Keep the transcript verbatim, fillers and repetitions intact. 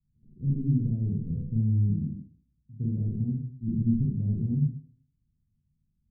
anything without it than the white one, the ancient white one.